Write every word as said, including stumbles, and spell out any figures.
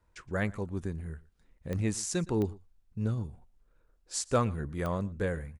rankled within her, and his simple no stung her beyond bearing.